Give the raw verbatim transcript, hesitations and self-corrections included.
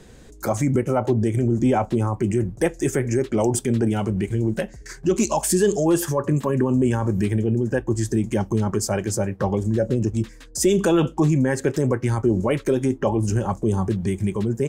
काफ़ी बेटर आपको देखने को मिलती है। आपको यहाँ पे जो है डेप्थ इफेक्ट जो है क्लाउड्स के अंदर यहाँ पे देखने को मिलता है, जो कि oxygen OS fourteen point one में यहाँ पे देखने को नहीं मिलता है। कुछ इस तरीके के आपको यहाँ पे सारे के सारे टॉगल्स मिल जाते हैं जो कि सेम कलर को ही मैच करते हैं, बट यहाँ पे व्हाइट कलर के टॉगल्स जो है आपको यहाँ पे देखने को मिलते हैं।